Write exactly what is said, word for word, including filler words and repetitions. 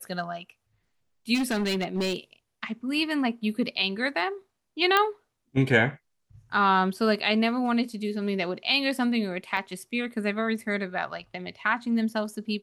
going to, like, do something that may, I believe in, like, you could anger them, you know? Okay. Um, so, like, I never wanted to do something that would anger something or attach a spirit, because I've always heard about, like, them attaching themselves to people